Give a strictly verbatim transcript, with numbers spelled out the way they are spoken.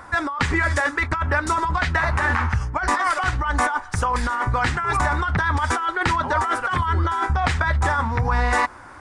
Them up here then because them no more got dead then. Well, Esperanza, so now go nurse them. No time at all, we know the rest of them and not go bed them way.